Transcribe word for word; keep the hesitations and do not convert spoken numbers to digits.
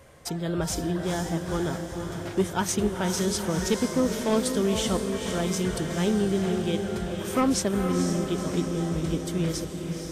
Single Massive India have gone up, with asking prices for a typical four-story shop rising to nine million ringgit from seven million ringgit or eight million ringgit two years ago.